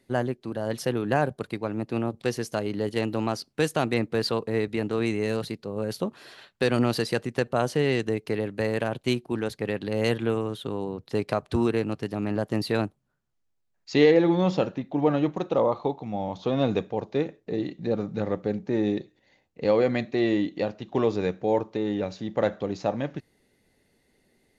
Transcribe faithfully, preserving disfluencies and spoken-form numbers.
la lectura del celular, porque igualmente uno pues está ahí leyendo más, pues también pues o- eh, viendo videos y todo esto, pero no sé si a ti te pase de querer ver artículos, querer leerlos o te capturen o te llamen la atención. Sí, hay algunos artículos, bueno, yo por trabajo, como estoy en el deporte, eh, de, de repente, eh, obviamente, artículos de deporte y así para actualizarme, pues,